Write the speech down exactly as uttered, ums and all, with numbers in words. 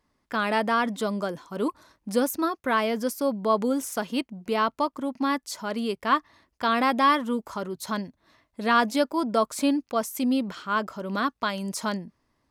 काँडादार जङ्गलहरू, जसमा प्रायजसो बबुलसहित व्यापक रूपमा छरिएका काँडादार रुखहरू छन्, राज्यको दक्षिणपश्चिमी भागहरूमा पाइन्छन्।